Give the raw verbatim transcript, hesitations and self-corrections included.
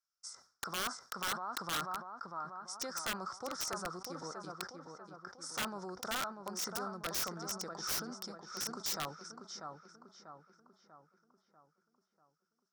Ква, ква, ква, ква. С тех самых пор все зовут его Ик. С самого утра он сидел на большом листе кувшинки и скучал.